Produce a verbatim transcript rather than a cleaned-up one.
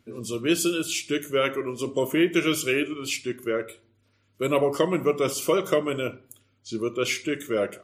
Unser Wissen ist Stückwerk und unser prophetisches Reden ist Stückwerk. Wenn aber kommen wird das Vollkommene, so wird das Stückwerk